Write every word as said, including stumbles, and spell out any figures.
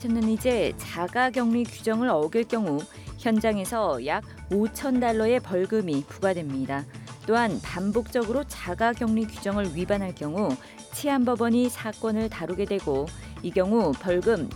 저는 이제 자가격리 규정을 어길 경우 현장에서 약 오천 달러의 벌금이 부과됩니다. 또한 반복적으로 자가격리 규정을 위반할 경우 치안법원이 사건을 다루게 되고 이 경우 벌금